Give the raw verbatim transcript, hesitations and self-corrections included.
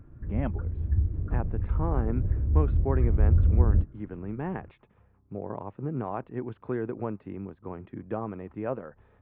gamblers. At the time, most sporting events weren't evenly matched. More often than not, it was clear that one team was going to dominate the other.